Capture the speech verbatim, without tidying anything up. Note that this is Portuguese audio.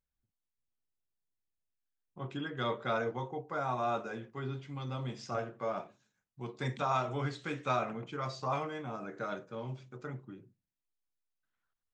Ó, que legal, cara. Eu vou acompanhar lá, daí depois eu te mandar mensagem para. Vou tentar, vou respeitar, não vou tirar sarro nem nada, cara. Então fica tranquilo.